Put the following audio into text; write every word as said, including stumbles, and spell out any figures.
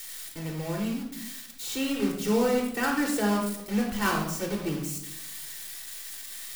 In the morning, she with joy found herself in the palace of the beast.